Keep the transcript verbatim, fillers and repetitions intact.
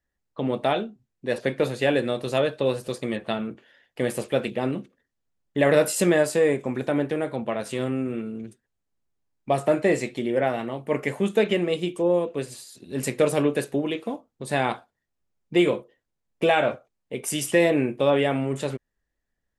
como tal, de aspectos sociales, ¿no? Tú sabes, todos estos que me están, que me estás platicando. Y la verdad sí se me hace completamente una comparación bastante desequilibrada, ¿no? Porque justo aquí en México, pues el sector salud es público. O sea, digo, claro, existen todavía muchas